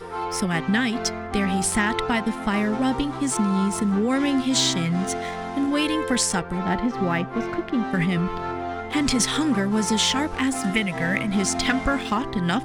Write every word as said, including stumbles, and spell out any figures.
So at night, there he sat by the fire, rubbing his knees and warming his shins, and waiting for supper that his wife was cooking for him. And his hunger was as sharp as vinegar, and his temper hot enough